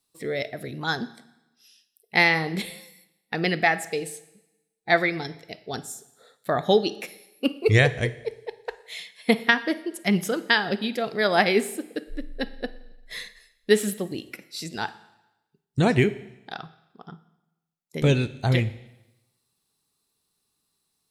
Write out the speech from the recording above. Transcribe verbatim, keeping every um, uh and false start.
through it every month. And I'm in a bad space every month at once for a whole week. Yeah. I... It happens. And somehow you don't realize this is the week. She's not. No, I do. Oh, well. But you, I mean,